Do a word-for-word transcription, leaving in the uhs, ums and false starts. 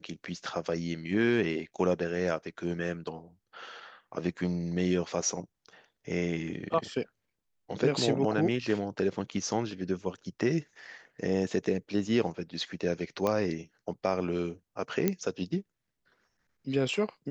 qu'ils puissent travailler mieux et collaborer avec eux-mêmes dans, avec une meilleure façon. Et Parfait. en fait, Merci mon, mon beaucoup. ami, j'ai mon téléphone qui sonne, je vais devoir quitter. Et c'était un plaisir, en fait, de discuter avec toi et on parle après, ça te dit? Bien sûr.